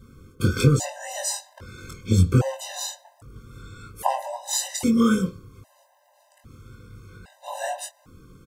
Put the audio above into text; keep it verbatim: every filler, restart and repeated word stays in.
The close is Burgess. five one sixty mile.